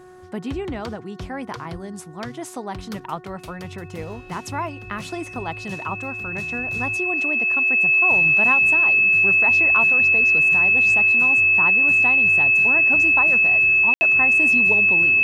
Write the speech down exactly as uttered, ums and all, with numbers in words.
But did you know that we carry the island's largest selection of outdoor furniture too? That's right, Ashley's collection of outdoor furniture lets you enjoy the comforts of home, but outside. Refresh your outdoor space with stylish sectionals, fabulous dining sets, or a cozy fire pit. All at prices you won't believe.